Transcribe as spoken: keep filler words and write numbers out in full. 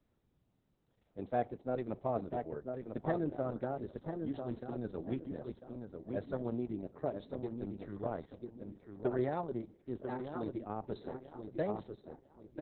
In fact, it's not even a positive fact, word. Even a dependence positive on God is dependence usually on seen as a weakness, seen as, a weakness as someone needing a crutch to get them through life. The reality is actually the opposite. Thanks,